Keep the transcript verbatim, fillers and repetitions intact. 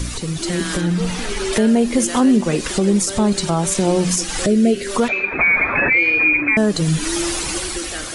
Imitate them. They make us ungrateful in spite of ourselves. They make gra- burden.